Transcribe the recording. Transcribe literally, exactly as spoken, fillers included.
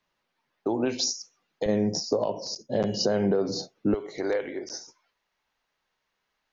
Tourists in socks and sandals look hilarious.